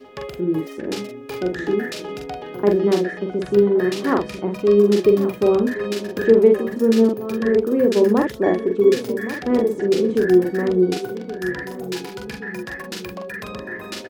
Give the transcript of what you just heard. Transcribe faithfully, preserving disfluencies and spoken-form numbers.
Lisa, said she, I did not expect to see you in my house after you had been informed that your visits were no longer agreeable, much less that you would seek a clandestine interview with my niece.